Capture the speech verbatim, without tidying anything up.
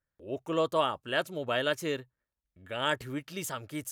ओंकलो तो आपल्याच मोबायलाचेर. गांठ विटली सामकीच.